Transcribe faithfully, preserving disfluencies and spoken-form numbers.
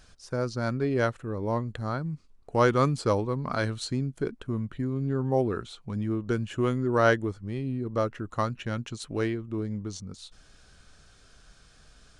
says Andy after a long time. "Quite unseldom I have seen fit to impugn your molars, when you have been chewing the rag with me about your conscientious way of doing business."